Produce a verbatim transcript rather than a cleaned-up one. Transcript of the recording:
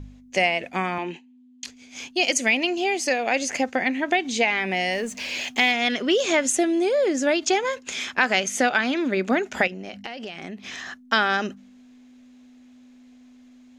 that, um, yeah, it's raining here, so I just kept her in her pajamas. And we have some news, right, Gemma? Okay, so I am reborn pregnant again. Um...